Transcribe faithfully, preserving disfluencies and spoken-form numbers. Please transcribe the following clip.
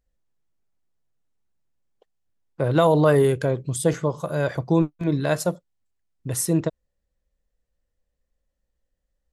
آه، لا والله كانت مستشفى آه، حكومي للأسف. بس أنت